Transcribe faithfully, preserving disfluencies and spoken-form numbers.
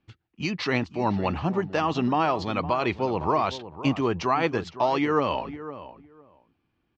You transform one hundred thousand miles and a body full of rust into a drive that's all your own.